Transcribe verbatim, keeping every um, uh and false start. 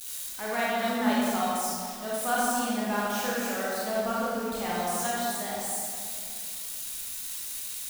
I write no night thoughts, no fussing about churchyards, no bugaboo tales such as this.